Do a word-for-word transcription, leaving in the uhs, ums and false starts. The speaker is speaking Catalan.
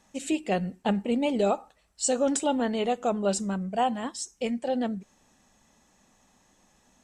Es classifiquen, en primer lloc, segons la manera com les membranes entren en vida.